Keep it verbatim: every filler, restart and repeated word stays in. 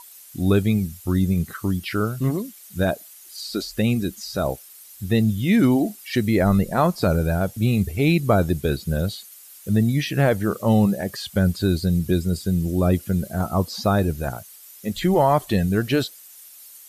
living, breathing creature mm-hmm. that sustains itself, then you should be on the outside of that, being paid by the business, and then you should have your own expenses and business and life and outside of that. And too often, they're just